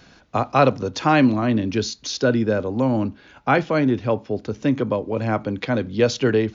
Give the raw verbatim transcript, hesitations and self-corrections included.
uh, out of the timeline and just study that alone. I find it helpful to think about what happened kind of yesterday